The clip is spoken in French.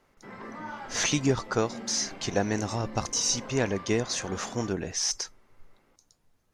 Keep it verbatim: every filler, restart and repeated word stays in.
Fliegerkorps qui l'amènera à participer à la guerre sur le front de l'Est.